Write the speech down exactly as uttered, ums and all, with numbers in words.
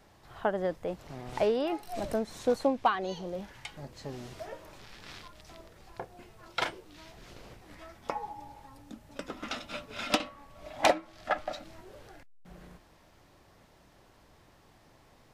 हट जाते। ये मतलब सुसुम पानी होले। अच्छा जी।